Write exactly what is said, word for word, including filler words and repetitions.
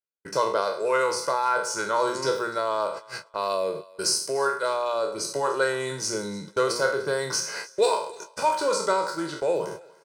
We talk about oil spots and all these different uh, uh, the sport uh, the sport lanes and those type of things. Well, talk to us about collegiate bowling.